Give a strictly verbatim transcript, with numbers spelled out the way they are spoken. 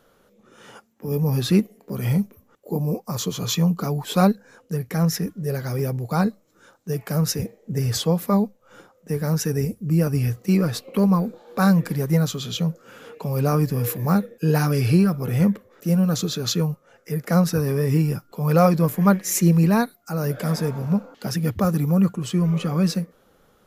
Podemos decir, por ejemplo, como asociación causal del cáncer de la cavidad bucal, del cáncer de esófago, del cáncer de vía digestiva, estómago, páncreas tiene asociación con el hábito de fumar. La vejiga, por ejemplo, tiene una asociación, el cáncer de vejiga, con el hábito de fumar, similar a la del cáncer de pulmón. Casi que es patrimonio exclusivo muchas veces